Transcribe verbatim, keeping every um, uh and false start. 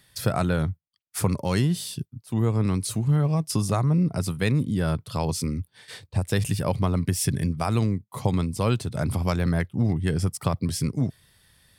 Für alle von euch, Zuhörerinnen und Zuhörer zusammen, also wenn ihr draußen tatsächlich auch mal ein bisschen in Wallung kommen solltet, einfach weil ihr merkt, uh, hier ist jetzt gerade ein bisschen uh,